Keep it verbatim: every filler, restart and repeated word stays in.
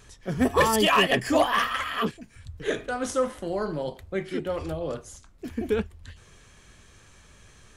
That was so formal, like you don't know us.